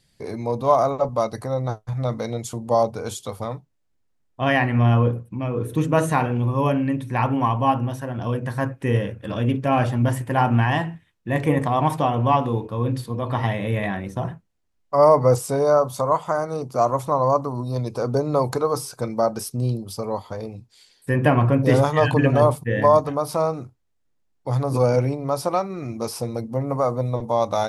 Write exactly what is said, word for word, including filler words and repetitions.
الموضوع قلب بعد كده ان احنا بقينا نشوف بعض قشطة، فاهم؟ اه يعني ما وقف- ما وقفتوش بس على ان هو ان انتوا تلعبوا مع بعض مثلا، او انت خدت الاي دي بتاعه عشان بس تلعب معاه، لكن اتعرفتوا على بعض وكونتوا صداقة حقيقية يعني، صح؟ اه بس هي بصراحة يعني اتعرفنا على بعض ويعني اتقابلنا وكده، بس كان بعد سنين بصراحة يعني. بس انت ما يعني كنتش احنا كنا قبل ما نعرف ت... بعض مثلا واحنا صغيرين مثلا، بس لما كبرنا بقى بينا بعض